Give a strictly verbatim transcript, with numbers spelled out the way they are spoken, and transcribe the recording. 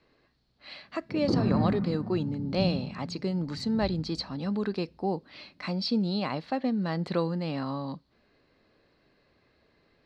학교에서 영어를 배우고 있는데 아직은 무슨 말인지 전혀 모르겠고 간신히 알파벳만 들어오네요.